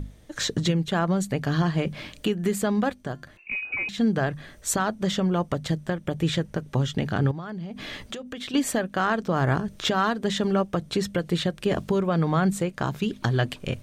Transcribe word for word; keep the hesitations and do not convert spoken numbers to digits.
Gym Chalmers ने कहा है कि दिसंबर तक दर सात दशमलव पचहत्तर प्रतिशत तक पहुंचने का अनुमान है, जो पिछली सरकार द्वारा चार दशमलव पच्चीस प्रतिशत के पूर्वानुमान से काफी अलग है।